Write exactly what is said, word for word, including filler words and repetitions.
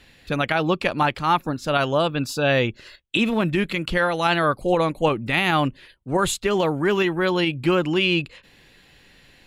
And like I look at my conference that I love and say, even when Duke and Carolina are quote unquote down, we're still a really, really good league.